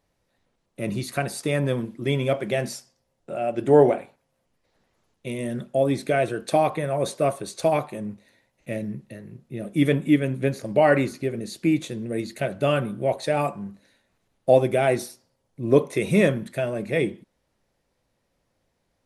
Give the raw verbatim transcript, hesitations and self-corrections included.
and he's kind of standing, leaning up against uh, the doorway. And all these guys are talking, all this stuff is talking, and and you know, even even Vince Lombardi's giving his speech, and when he's kind of done, he walks out, and all the guys look to him, kind of like, "Hey,